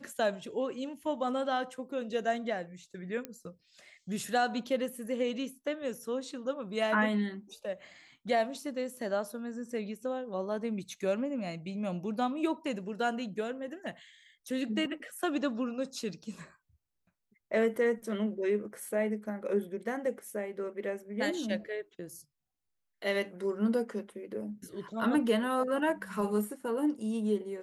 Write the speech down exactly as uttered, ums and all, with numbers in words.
kısaymış. O info bana daha çok önceden gelmişti biliyor musun? Büşra bir kere sizi Harry istemiyor. Social'da mı bir yerde Aynen. işte gelmiş dedi Seda Sönmez'in sevgilisi var. Vallahi dedim hiç görmedim yani bilmiyorum. Buradan mı? Yok dedi. Buradan değil görmedim de. Çocuk dedi kısa bir de burnu çirkin. Evet evet, onun boyu kısaydı kanka. Özgür'den de kısaydı o biraz, biliyor Sen musun? şaka yapıyorsun. Evet, burnu da kötüydü. Biz Ama utanmadık. genel olarak havası falan iyi geliyor